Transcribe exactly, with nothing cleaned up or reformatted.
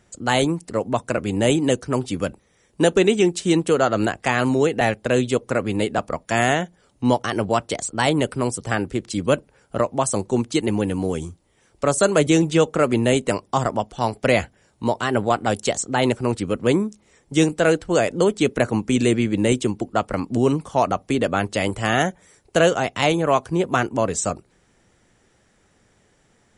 ដែងរបស់ក្រឹតវិន័យនៅក្នុងជីវិតនៅពេលនេះយើងឈានចូលដល់ដំណាក់កាលមួយដែលត្រូវយកក្រឹតវិន័យដប់ប្រការមកអនុវត្តជាក់ស្ដែងនៅក្នុងស្ថានភាពជីវិតរបស់សង្គមជាតិនីមួយៗប្រសិនបើយើងយកក្រឹតវិន័យទាំងអស់របស់ផងព្រះមកអនុវត្តដោយជាក់ស្ដែងនៅក្នុងជីវិតវិញយើងត្រូវធ្វើឲ្យដូចជាព្រះគម្ពីរលេវីវិន័យជំពូកដប់ប្រាំបួនខដប់ពីរដែលបានចែងថាត្រូវឲ្យឯងរាល់គ្នាបានបរិសុទ្ធ